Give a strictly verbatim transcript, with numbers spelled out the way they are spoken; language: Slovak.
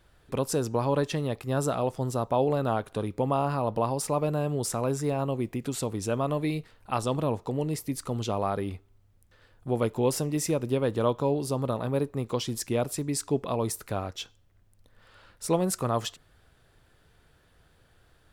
Proces blahorečenia kňaza Alfonza Paulena, ktorý pomáhal blahoslavenému Salesiánovi Titusovi Zemanovi a zomrel v komunistickom žalári. Vo veku osemdesiatdeväť rokov zomrel emeritný košický arcibiskup Alojz Tkáč. Slovensko navštívil